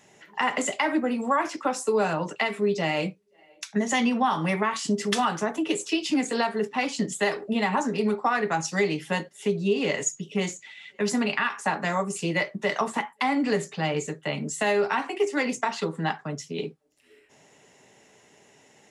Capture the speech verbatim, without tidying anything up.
Uh, it's everybody right across the world every day. And there's only one. We're rationed to one. So I think it's teaching us a level of patience that, you know, hasn't been required of us really for, for years, because there are so many apps out there, obviously, that, that offer endless plays of things. So I think it's really special from that point of view.